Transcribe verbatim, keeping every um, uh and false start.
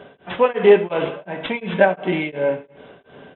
what I did was I changed out the uh,